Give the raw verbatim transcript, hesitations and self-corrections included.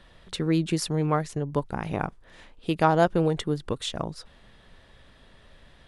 to read you some remarks in a book I have. He got up and went to his bookshelves.